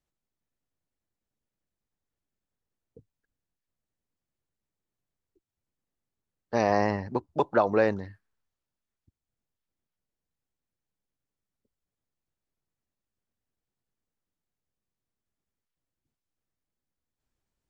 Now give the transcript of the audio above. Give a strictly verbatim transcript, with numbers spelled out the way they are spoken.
À, bốc bốc đồng lên nè.